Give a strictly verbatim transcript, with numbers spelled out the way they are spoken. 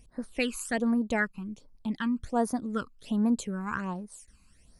Her face suddenly darkened. An unpleasant look came into her eyes.